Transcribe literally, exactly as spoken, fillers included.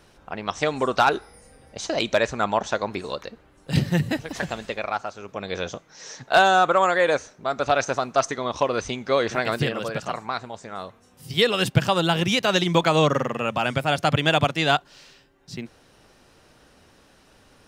Animación brutal. Ese de ahí parece una morsa con bigote. No sé exactamente qué raza se supone que es eso. Uh, pero bueno, Keireth, va a empezar este fantástico mejor de cinco y francamente yo no podría estar más emocionado. Cielo despejado en la grieta del invocador para empezar esta primera partida. Sin